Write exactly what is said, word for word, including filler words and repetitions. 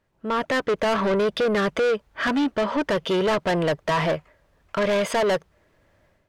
माता पिता होने के नाते हमें बहुत अकेलापन लगता है और ऐसा लग